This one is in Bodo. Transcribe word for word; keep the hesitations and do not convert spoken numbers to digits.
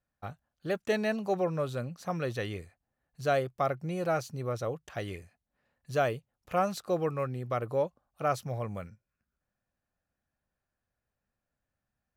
लेफ्टेनेन्ट गवर्नरजों सामलायजायो, जाय पार्कनि राज निवासआव थायो, जाय फ्रान्स गवर्नरनि बारग' राजमहलमोन।